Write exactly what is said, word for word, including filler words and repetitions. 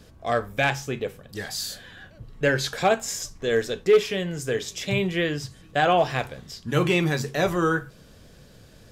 are vastly different. Yes. There's cuts, there's additions, there's changes. That all happens. No game has ever